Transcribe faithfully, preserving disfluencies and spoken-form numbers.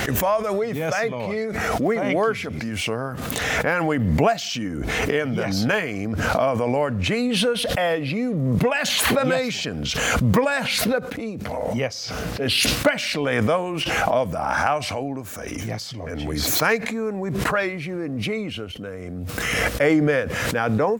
Father, we yes, thank Lord. you. We thank worship you, you, sir. And we bless you in the yes. name of the Lord Jesus as you bless the yes. nations, bless the people. Yes. Especially those of the household of faith. Yes, Lord. And Jesus. we thank you and we praise you in Jesus' name. Amen. Now, don't